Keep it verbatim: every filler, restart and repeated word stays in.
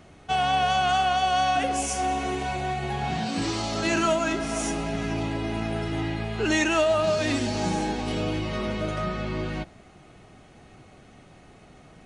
Leroy.